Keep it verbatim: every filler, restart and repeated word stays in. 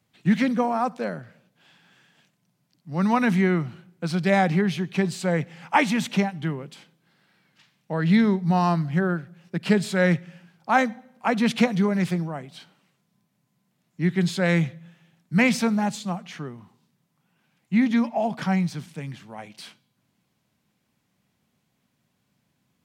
You can go out there. When one of you, as a dad, hears your kids say, I just can't do it. Or you, mom, hear the kids say, I, I just can't do anything right. You can say, Mason, that's not true. You do all kinds of things right.